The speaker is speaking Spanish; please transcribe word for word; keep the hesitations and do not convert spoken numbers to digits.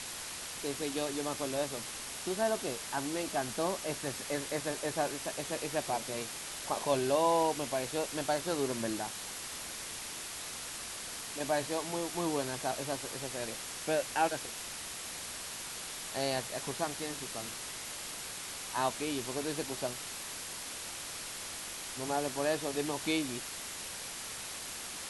Sí, sí, yo, yo me acuerdo de eso. ¿Tú sabes lo que? A mí me encantó ese, ese, ese, esa, esa, esa, esa parte ahí. Con lo me pareció, me pareció duro en verdad. Me pareció muy muy buena esa, esa, esa serie. Pero ahora sí. Eh, Kusan, ¿quién es Kusan? Ah, Okiji, ¿por qué tú dices Kusan? No me hables por eso, dime Okiji.